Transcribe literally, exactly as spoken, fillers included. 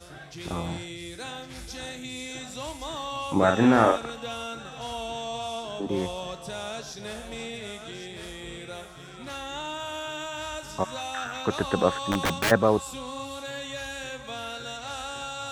بعدين دي كنت بتبقى في الدبابة و...